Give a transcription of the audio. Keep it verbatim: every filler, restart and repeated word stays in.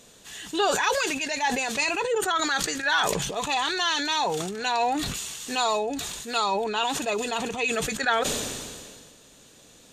Look, I went to get that goddamn bundle. Them people talking about fifty dollars. Okay, I'm not, no, no, no, no, not on today. We're not going to pay you no fifty dollars.